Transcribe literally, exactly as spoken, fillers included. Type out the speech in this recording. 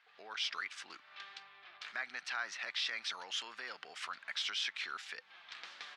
or straight flute. Magnetized hex shanks are also available for an extra secure fit.